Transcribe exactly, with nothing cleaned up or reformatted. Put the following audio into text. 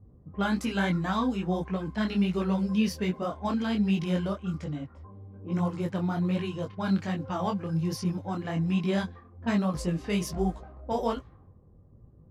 Planty line now I walk long tani migo long newspaper online media lo internet. In all get a man Mary got one kind power blong use him online media, kind also Facebook or all